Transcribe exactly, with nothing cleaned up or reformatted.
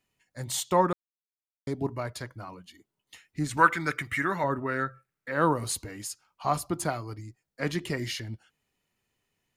and startups enabled by technology. He's worked in the computer hardware, aerospace, hospitality, education,